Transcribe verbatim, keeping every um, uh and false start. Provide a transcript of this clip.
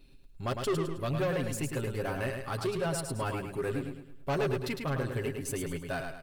மற்றொரு வங்காள இசைக்கலைஞரான அஜய் தாஸ் குமாரின் குரலில் பல வெற்றி பாடல்களை இசையமைத்தார்.